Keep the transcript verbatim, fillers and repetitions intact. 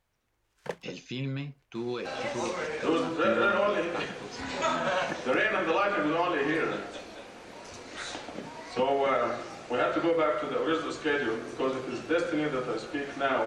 El filme tuvo el título alternativo de Pactos Infernales. The rain and the lightning was only here. So uh, we have to go back to the original schedule because it is destiny that I speak now.